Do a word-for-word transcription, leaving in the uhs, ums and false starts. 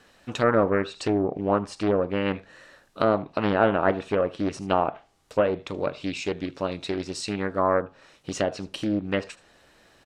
turnovers to one steal a game. Um, I mean, I don't know. I just feel like he's not played to what he should be playing to. He's a senior guard. He's had some key missed